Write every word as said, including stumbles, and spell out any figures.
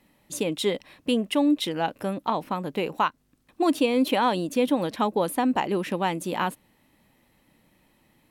限制，并终止了跟澳方的对话。目前全澳已接种了超过三百六十万剂阿